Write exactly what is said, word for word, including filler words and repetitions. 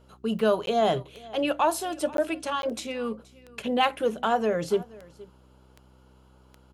we go in. And you also, it's a perfect time to connect with others. If